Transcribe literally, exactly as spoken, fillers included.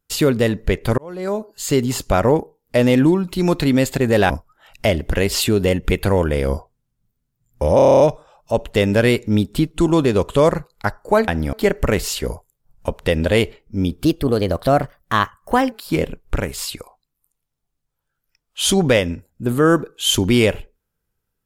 El precio del petróleo se disparó en el último trimestre del año. El precio del petróleo. Oh, obtendré mi título de doctor a cualquier precio. Obtendré mi título de doctor a cualquier precio. Suben, the verb subir.